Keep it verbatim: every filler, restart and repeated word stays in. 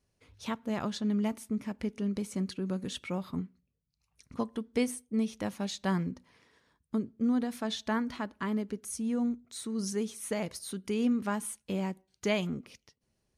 Ich habe da ja auch schon im letzten Kapitel ein bisschen drüber gesprochen. Guck, du bist nicht der Verstand. Und nur der Verstand hat eine Beziehung zu sich selbst, zu dem, was er denkt.